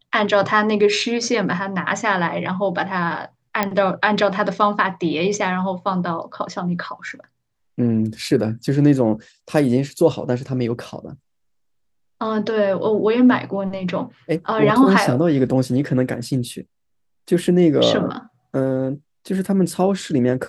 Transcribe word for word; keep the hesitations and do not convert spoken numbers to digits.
按照它那个虚线把它拿下来，然后把它按照按照它的方法叠一下，然后放到烤箱里烤，是吧？嗯，是的，就是那种它已经是做好，但是它没有烤的。嗯，对，我我也买过那种。哎，呃，我然后还突然想到一个东西，你可能感兴趣，就是那个，是吗？嗯、就是他们超市里面可